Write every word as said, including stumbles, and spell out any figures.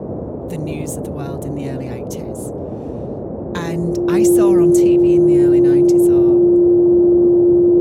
the news of the world in the early eighties. And I saw on T V in the early nineties, or